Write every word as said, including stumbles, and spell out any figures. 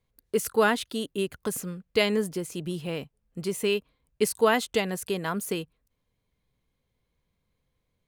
squash کی ایک قسم ٹینس جیسی بھی ہے جسے اسکواش ٹینس کے نام سے